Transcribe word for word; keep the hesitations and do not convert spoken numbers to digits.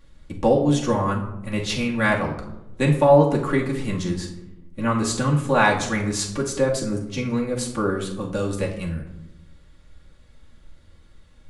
A bolt was drawn, and a chain rattled. Then followed the creak of hinges, and on the stone flags rang the footsteps and the jingling of spurs of those that entered.